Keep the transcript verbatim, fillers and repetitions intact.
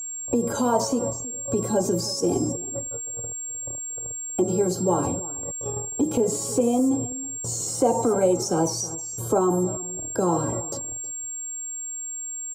Because he, because of sin. And here's why. Because sin separates us from God.